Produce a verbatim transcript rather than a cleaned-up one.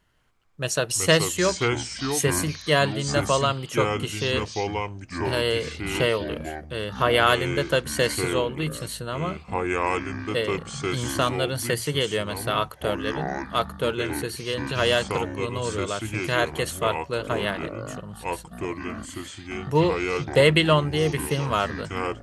Mesela bir Mesela bir ses yok. ses yok. Ses ilk geldiğinde Ses falan ilk birçok geldiğinde kişi falan birçok e, kişi şey oluyor. E, hayalinde tabii e, sessiz şey olduğu için oluyor. sinema E, hayalinde e, tabii sessiz insanların olduğu sesi için geliyor mesela sinema aktörlerin. Aktörlerin e, sesi gelince hayal insanların kırıklığına uğruyorlar. sesi Çünkü geliyor herkes mesela farklı hayal etmiş aktörlere. onun sesini falan. Aktörlerin sesi gelince Bu hayal Babylon kırıklığına diye bir film uğruyorlar. vardı. Çünkü her